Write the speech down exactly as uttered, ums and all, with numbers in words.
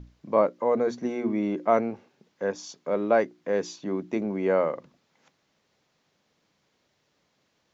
but honestly, we aren't as alike as you think we are.